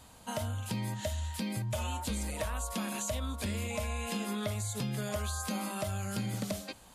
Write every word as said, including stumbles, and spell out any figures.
Y tú serás para siempre mi superstar.